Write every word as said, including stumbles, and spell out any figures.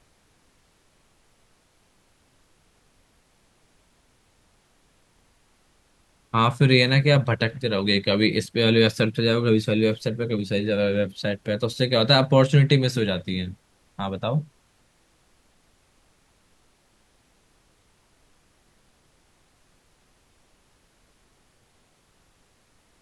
हाँ, फिर ये ना कि आप भटकते रहोगे, कभी इस पे वाली वेबसाइट पे जाओगे, कभी इस वाली वेबसाइट पे, कभी सही जगह वेबसाइट पे, तो उससे क्या होता है, अपॉर्चुनिटी मिस हो जाती है। हाँ बताओ।